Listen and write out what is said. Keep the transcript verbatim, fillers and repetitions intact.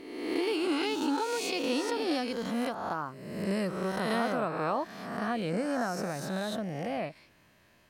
김건모 씨의 개인적인 이야기도 담겼다. 네, 그렇다고 하더라고요. 한 예능에 나와서 말씀을 하셨는데